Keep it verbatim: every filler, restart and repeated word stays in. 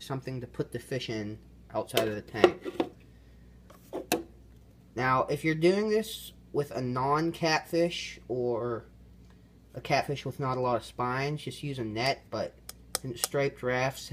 something to put the fish in outside of the tank. Now, if you're doing this with a non-catfish or a catfish with not a lot of spines, just use a net, but striped wrasse